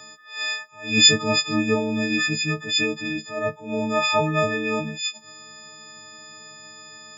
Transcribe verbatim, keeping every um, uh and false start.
Allí se construyó un edificio que se utilizará como una jaula de leones.